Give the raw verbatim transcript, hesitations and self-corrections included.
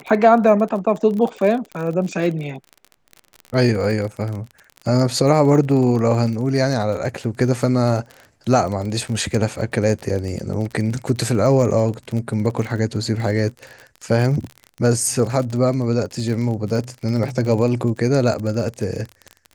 الحاجه عندي عامه بتعرف تطبخ، فاهم؟ فده مساعدني يعني. ايوه ايوه فاهمة. انا بصراحة برضو لو هنقول يعني على الاكل وكده، فانا لا ما عنديش مشكلة في اكلات. يعني انا ممكن كنت في الاول اه كنت ممكن باكل حاجات واسيب حاجات، فاهم؟ بس لحد بقى ما بدأت جيم وبدأت ان انا محتاج ابلك وكده، لا بدأت